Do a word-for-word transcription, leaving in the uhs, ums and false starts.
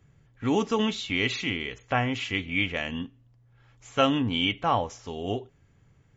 儒宗学士三十余人，僧尼道俗